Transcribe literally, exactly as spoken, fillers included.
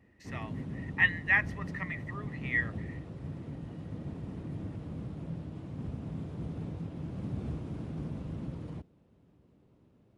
Self. And that's what's coming through here.